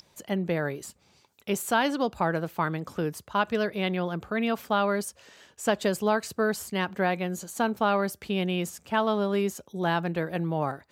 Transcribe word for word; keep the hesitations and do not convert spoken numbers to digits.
and berries. A sizable part of the farm includes popular annual and perennial flowers such as larkspur, snapdragons, sunflowers, peonies, calla lilies, lavender, and more.